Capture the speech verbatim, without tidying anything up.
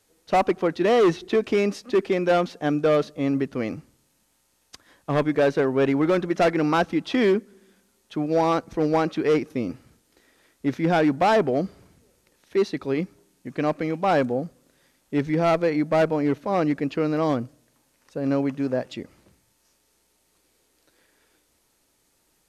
topic for today is two kings, two kingdoms, and those in between. I hope you guys are ready. We're going to be talking to Matthew two, to one, from one to eighteen. If you have your Bible, physically, you can open your Bible. If you have it, your Bible on your phone, you can turn it on. So I know we do that too.